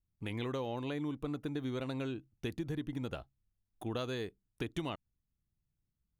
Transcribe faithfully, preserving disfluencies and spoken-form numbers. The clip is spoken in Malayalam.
നിങ്ങളുടെ ഓൺലൈൻ ഉൽപ്പന്നത്തിന്റെ വിവരണങ്ങൾ തെറ്റിദ്ധരിപ്പിക്കുന്നതാ, കൂടാതെ തെറ്റുമാണ്.